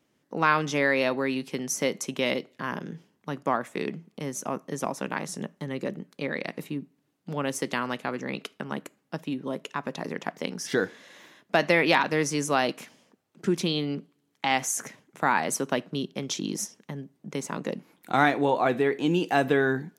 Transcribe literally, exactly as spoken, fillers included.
lounge area where you can sit to get um, like bar food is is also nice and, and a good area if you want to sit down, like have a drink and like a few like appetizer type things. Sure. But there, yeah, there's these like poutine-esque fries with like meat and cheese, and they sound good. All right. Well, are there any other